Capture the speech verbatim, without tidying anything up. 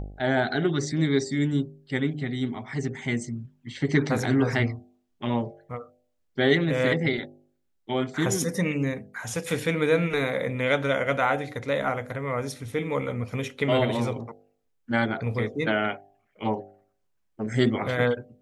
آه قال له بسيوني بسيوني، كريم كريم او حازم حازم، مش فاكر كان حازم قال له حازم حاجه. اه. اه. آه. فهي من آه، ساعتها هي. هو الفيلم. حسيت ان حسيت في الفيلم ده ان ان غادة غادة عادل كانت لايقه على كريم عبد العزيز في الفيلم، ولا ما كانوش الكيميا اه ما كانتش اه ظابطه؟ اه لا لا كانوا كانت كويسين. اه. آه، طب حلو على فكره. آه،